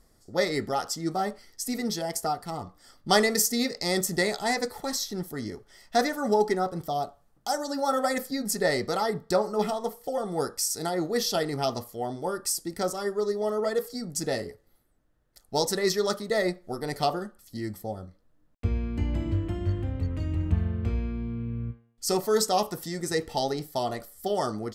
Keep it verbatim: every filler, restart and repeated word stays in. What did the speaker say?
Way brought to you by Steven Jacks dot com. My name is Steve, and today I have a question for you. Have you ever woken up and thought, I really want to write a fugue today, but I don't know how the form works, and I wish I knew how the form works because I really want to write a fugue today? Well, today's your lucky day. We're going to cover fugue form. So first off, the fugue is a polyphonic form, which